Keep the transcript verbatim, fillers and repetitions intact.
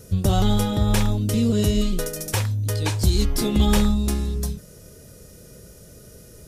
mbambiwe nicyo gituma